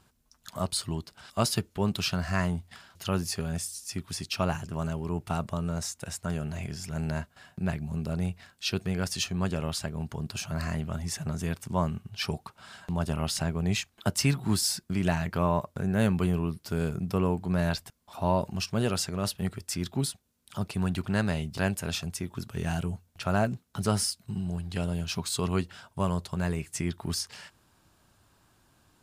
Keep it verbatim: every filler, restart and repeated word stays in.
Abszolút. Azt, hogy pontosan hány tradicionális cirkuszi család van Európában, ezt, ezt nagyon nehéz lenne megmondani. Sőt, még azt is, hogy Magyarországon pontosan hány van, hiszen azért van sok Magyarországon is. A cirkusz világa egy nagyon bonyolult dolog, mert ha most Magyarországon azt mondjuk, hogy cirkusz, aki mondjuk nem egy rendszeresen cirkuszba járó család, az azt mondja nagyon sokszor, hogy van otthon elég cirkusz.